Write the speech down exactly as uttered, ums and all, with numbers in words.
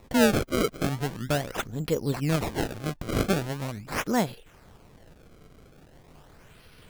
His foot wasn't bare, and it was nothing on display.